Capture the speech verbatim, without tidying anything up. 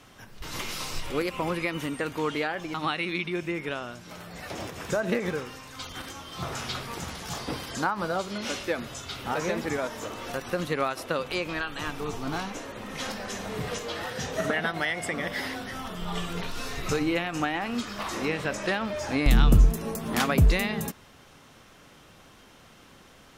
वो ये पहुंच गए हम सेंट्रल कोर्ट यार्ड। हमारी वीडियो देख रहा है। क्या देख रहे हो? नाम बताओ अपना। सत्यम। सत्यम श्रीवास्तव। सत्यम श्रीवास्तव। एक मेरा नया दोस्त बना है। मेरा नाम मयंक सिंह है। तो ये है मयंक, ये है सत्यम, ये हम यहाँ बैठे हैं।